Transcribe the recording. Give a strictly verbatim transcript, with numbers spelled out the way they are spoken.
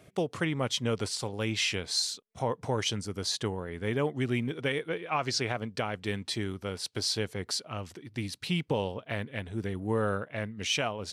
People pretty much know the salacious por- portions of the story. They don't really, they, they obviously haven't dived into the specifics of th- these people and, and who they were. And Michelle is